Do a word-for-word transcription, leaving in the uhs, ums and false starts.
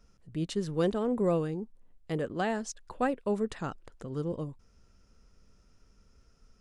The beeches went on growing, and at last quite overtopped the little oak.